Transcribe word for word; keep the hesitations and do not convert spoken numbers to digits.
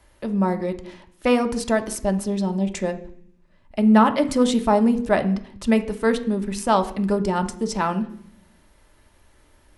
of Margaret failed to start the Spencers on their trip, and not until she finally threatened to make the first move herself and go down to the town